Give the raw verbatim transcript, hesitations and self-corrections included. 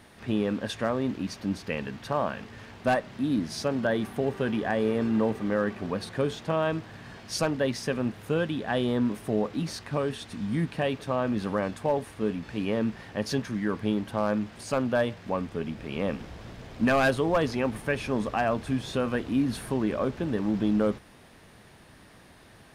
p m Australian Eastern Standard Time. That is Sunday four thirty a m North American West Coast time. Sunday seven thirty a m for East Coast. U K time is around twelve thirty p m and Central European time Sunday one thirty p m Now, as always, the Unprofessionals A L two server is fully open. There will be no